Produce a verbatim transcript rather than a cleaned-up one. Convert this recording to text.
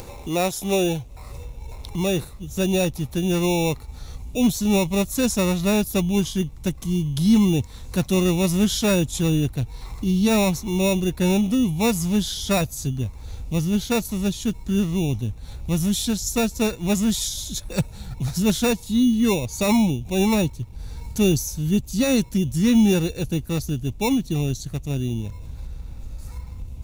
на основе моих занятий, тренировок, умственного процесса рождаются больше такие гимны, которые возвышают человека. И я вам, вам рекомендую возвышать себя. Возвышаться за счет природы. Возвышаться, возвыш... возвышать ее саму, понимаете? То есть, ведь я и ты, две меры этой красоты. Помните мое стихотворение?